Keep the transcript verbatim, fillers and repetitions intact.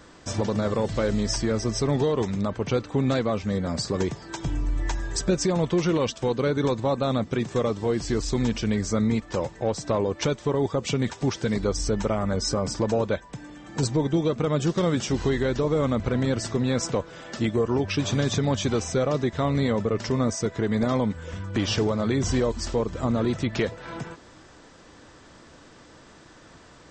Slobodna Evropa, emisija za Crnu Goru. Na početku najvažniji naslovi. Specijalno tužilaštvo odredilo dva dana pritvora dvojici osumnjičenih za mito, ostalo četvoro uhapšenih pušteni da se brane sa slobode. Zbog duga prema Đukanoviću koji ga je doveo na premijersko mjesto, Igor Lukšić neće moći da se radikalnije obračuna sa kriminalom, piše u analizi Oxford analitike.